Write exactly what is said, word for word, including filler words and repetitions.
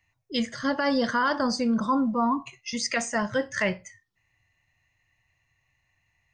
Il travaillera dans une grande banque jusqu'à sa retraite.